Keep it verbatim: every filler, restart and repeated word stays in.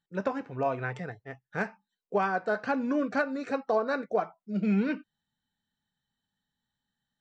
แล้วต้องให้ผมรออีกนานแค่ไหนเนี่ยฮะกว่าจะขั้นนู่นขั้นนี้ขั้นตอนนั่นกว่าอื้อหือ